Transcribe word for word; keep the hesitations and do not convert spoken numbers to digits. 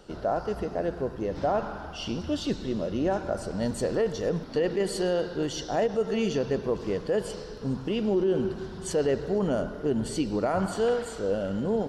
Fiecare proprietar și inclusiv primăria, ca să ne înțelegem, trebuie să își aibă grijă de proprietăți, în primul rând să le pună în siguranță, să nu